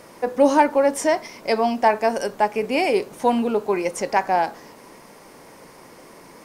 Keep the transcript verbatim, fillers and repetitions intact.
প্রহার করেছে এবং তার তাকে দিয়ে ফোনগুলো করিয়েছে টাকা